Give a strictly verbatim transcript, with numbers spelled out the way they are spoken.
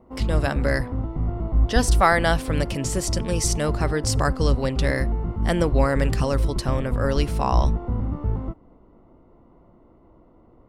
November. Just far enough from the consistently snow-covered sparkle of winter and the warm and colorful tone of early fall.